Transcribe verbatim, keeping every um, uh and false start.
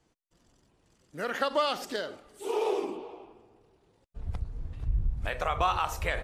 Мерхаба, аскер! Мерхаба, аскер!